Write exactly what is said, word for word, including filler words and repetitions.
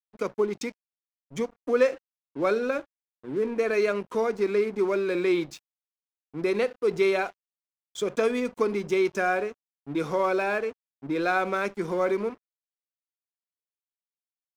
ka politique juɓɓule walla windere yankoje leydi walla leydi nde neɗɗo jeeya so tawi ko ndi jeytare ndi hoolare ndi laamaki hoore mum